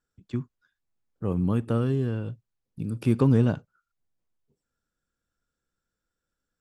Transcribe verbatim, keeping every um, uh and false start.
trước, rồi mới tới uh, những cái kia, có nghĩa là